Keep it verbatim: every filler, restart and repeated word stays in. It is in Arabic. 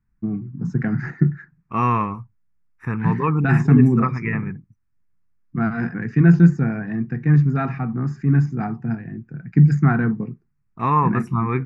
مم. بس كان اه، كان الموضوع ده بالنسبة احسن لي مود الصراحة اصلا. جامد. ما في ناس لسه، يعني انت كده مش مزعل حد، بس في ناس زعلتها، يعني انت اكيد بتسمع راب برضه. اه، يعني بسمع اكيد.